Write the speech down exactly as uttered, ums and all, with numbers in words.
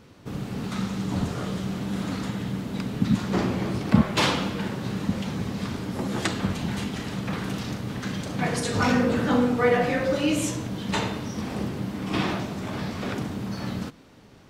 All right, Mister Clement, would you come right up here, please?